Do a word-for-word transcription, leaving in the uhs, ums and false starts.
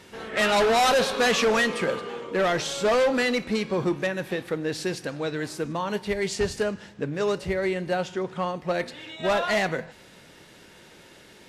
And a lot of special interests. There are so many people who benefit from this system, whether it's the monetary system, the military-industrial complex, whatever.